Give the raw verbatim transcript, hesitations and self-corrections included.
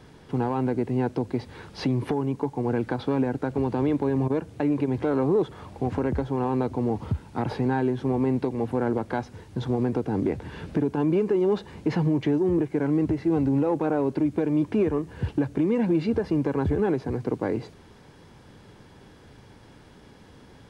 una banda que tenía toques sinfónicos, como era el caso de Alerta, como también podemos ver alguien que mezclara los dos, como fuera el caso de una banda como Arsenal en su momento, como fuera Albacaz en su momento también. Pero también teníamos esas muchedumbres que realmente se iban de un lado para otro y permitieron las primeras visitas internacionales a nuestro país.